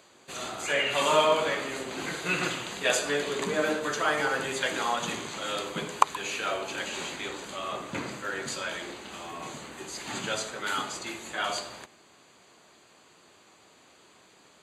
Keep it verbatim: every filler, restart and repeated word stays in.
Uh, saying hello, thank you. Yes, we, we have it, we're trying out a new technology uh, with this show, which actually should be uh, very exciting. Uh, it's, it's just come out. Steve Kowski